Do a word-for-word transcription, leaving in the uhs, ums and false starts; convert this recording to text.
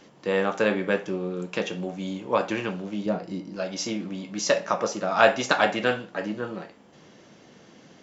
then after that we went to catch a movie !wah! during the movie ya it like you see we we sat couple seat ah I this time I didn't I didn't like